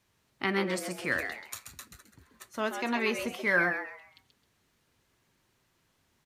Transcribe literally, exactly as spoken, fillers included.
and then just secure it. So it's going to be secure.